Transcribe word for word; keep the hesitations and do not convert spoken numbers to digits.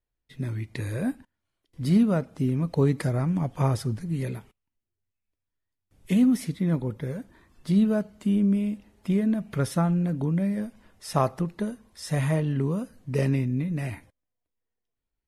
සිටින විට ජීවත් වීම කොයිතරම් අපහසුද කියලා. එහෙම සිටිනකොට ජීවත් වීමේ තියෙන ප්‍රසන්න ගුණය, සතුට, සැහැල්ලුව දැනෙන්නේ නැහැ.